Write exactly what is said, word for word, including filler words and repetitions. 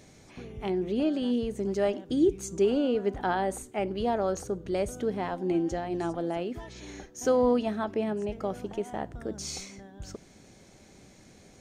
And really, he's enjoying each day with us, and we are also blessed to have Ninja in our life. So यहाँ पे हमने coffee के साथ कुछ